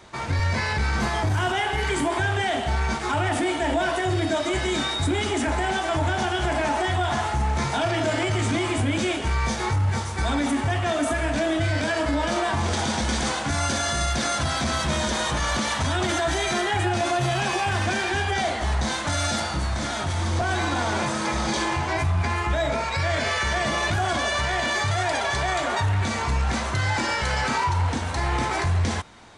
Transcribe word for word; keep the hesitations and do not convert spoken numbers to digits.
A ver, Titi, spokojne! A ver, svingte, hvala, uzmi to, Titi! Svingi sa tela, kao kama nama kada teba! A mi to, Titi, svingi, svingi! A mi si taka, ovo saka kremi nika kada tuvala! A mi to, Titi, nešto na kompanjera, hvala, hvala, hvala! Palmas! Ej, ej, ej, vamos, ej, ej, ej!